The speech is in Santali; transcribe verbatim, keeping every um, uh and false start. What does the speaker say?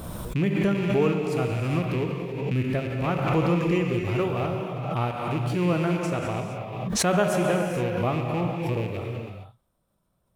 ᱢᱤᱫᱴᱟᱝ ᱵᱚᱞ ᱥᱟᱫᱷᱟᱨᱚᱱᱚᱛᱚ ᱢᱤᱫᱴᱟᱝ ᱯᱟᱛ ᱵᱚᱫᱚᱞ ᱛᱮ ᱵᱮᱵᱚᱦᱟᱨᱚᱜᱼᱟ ᱟᱨ ᱨᱩᱠᱷᱤᱭᱟᱹᱣᱟᱱᱟᱜ ᱥᱟᱯᱟᱵ ᱥᱟᱫᱟᱥᱤᱫᱟᱹ ᱫᱚ ᱵᱟᱝ ᱠᱚ ᱦᱚᱨᱚᱜᱟ ᱾